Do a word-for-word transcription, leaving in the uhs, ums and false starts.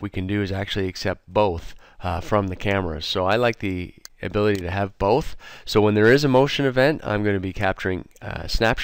we can do is actually accept both uh, from the cameras. So I like the ability to have both. So when there is a motion event, I'm going to be capturing uh, snapshots